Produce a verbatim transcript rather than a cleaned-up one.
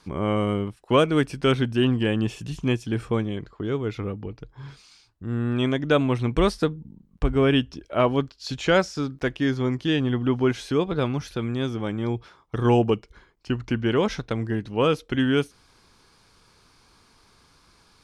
Э, вкладывайте тоже деньги, а не сидите на телефоне. Это хуёвая же работа. Иногда можно просто поговорить. А вот сейчас такие звонки я не люблю больше всего, потому что мне звонил робот. Типа ты берешь, а там говорит: вас привет.